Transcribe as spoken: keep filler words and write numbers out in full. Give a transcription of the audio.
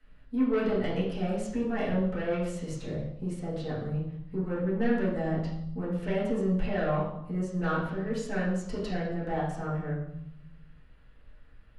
You would in any case be my own brave sister, he said gently, who would remember that, when France is in peril, it is not for her sons to turn their backs on her.